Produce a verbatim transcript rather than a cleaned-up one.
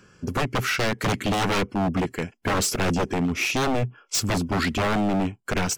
выпившая крикливая публика, пестро одетые мужчины с возбужденными красными